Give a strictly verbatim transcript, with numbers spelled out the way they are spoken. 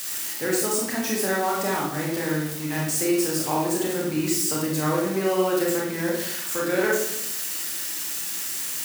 There are still some countries that are locked down, right? There, the United States is always a different beast, so things are always going to be a little bit different here, for good or